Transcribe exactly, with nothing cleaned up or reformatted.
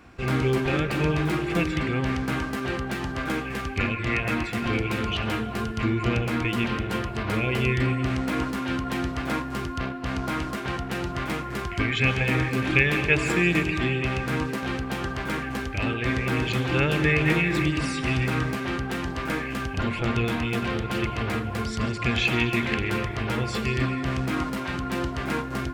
l'odeur fatigant, gardez un petit peu l'argent, tout va payer mon loyer. Plus jamais faire casser les pieds par les gendarmes et les huissiers. Enfin dormir dans tes coins sans se cacher les créanciers.